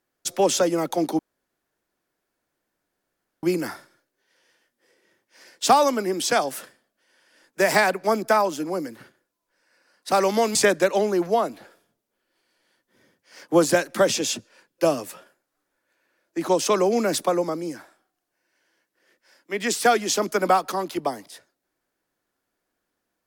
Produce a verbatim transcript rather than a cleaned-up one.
esposa y una concubina. Solomon himself, that had one thousand women. Solomon said that only one was that precious dove. Dijo, solo una es paloma mía. Let me just tell you something about concubines.